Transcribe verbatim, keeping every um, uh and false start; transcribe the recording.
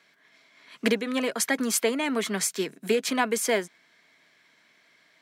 Kdyby měli ostatní stejné možnosti, většina by se